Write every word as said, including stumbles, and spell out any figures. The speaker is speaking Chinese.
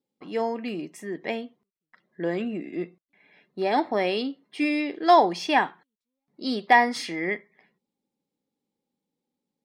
忧虑自卑。论语。颜回居陋巷，亦箪食。